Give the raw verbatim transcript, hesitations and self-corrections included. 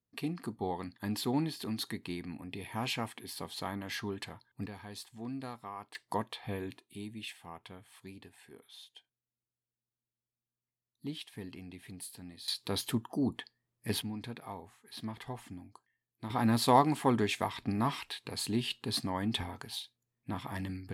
Kind geboren, ein Sohn ist uns gegeben, und die Herrschaft ist auf seiner Schulter, und er heißt Wunderrat, Gottheld, Ewigvater, Friedefürst. Licht fällt in die Finsternis, das tut gut, es muntert auf, es macht Hoffnung. Nach einer sorgenvoll durchwachten Nacht das Licht des neuen Tages, nach einem